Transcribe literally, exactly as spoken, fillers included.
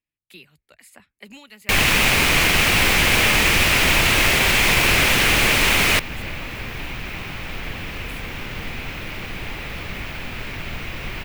kiihottuessa. Et muuten siellä...